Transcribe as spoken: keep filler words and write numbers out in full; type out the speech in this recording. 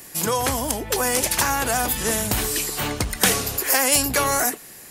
No way out of this. Thank God